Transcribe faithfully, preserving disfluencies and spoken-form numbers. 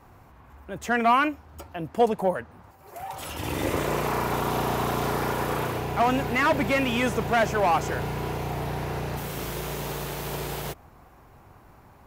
I'm going to turn it on and pull the cord. I will now begin to use the pressure washer.